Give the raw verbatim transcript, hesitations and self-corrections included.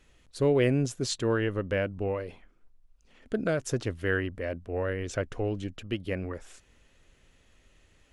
So ends the story of a bad boy. But not such a very bad boy as I told you to begin with.